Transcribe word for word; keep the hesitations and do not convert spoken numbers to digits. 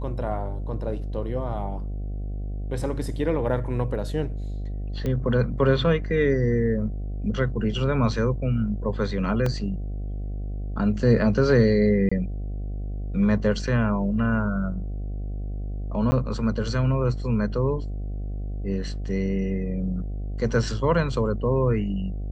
contra, contradictorio a, pues, a lo que se quiere lograr con una operación. Sí, por, e- por eso hay que recurrir demasiado con profesionales y antes, antes de meterse a una, a uno, a someterse a uno de estos métodos, este, que te asesoren sobre todo y